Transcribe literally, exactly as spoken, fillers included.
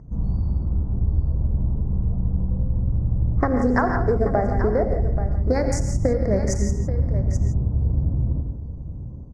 Haben Sie auch Ihre Beispiele? Jetzt Filmtext.